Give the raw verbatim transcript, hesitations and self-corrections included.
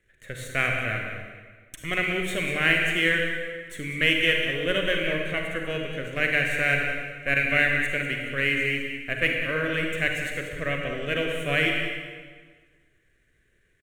to stop them. I'm going to move some lines here to make it a little bit more comfortable because, like I said, that environment's going to be crazy. I think early Texas could put up a little fight,